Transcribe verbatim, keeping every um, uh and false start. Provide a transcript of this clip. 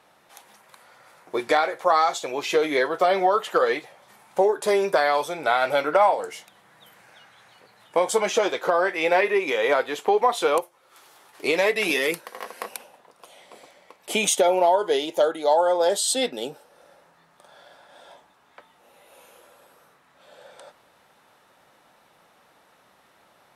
We got it priced, and we'll show you everything works great. fourteen thousand nine hundred dollars. Folks, I'm going to show you the current N A D A. I just pulled myself. N A D A. Keystone R V thirty R L S Sydney.